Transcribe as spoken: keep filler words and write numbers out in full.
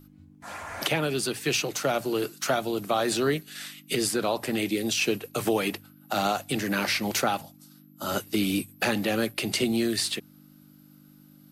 Canada's official travel travel advisory is that all Canadians should avoid uh, international travel. Uh, the pandemic continues to